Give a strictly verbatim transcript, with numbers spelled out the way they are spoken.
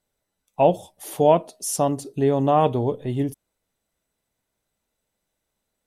Auch Fort Santo Leonardo erhielt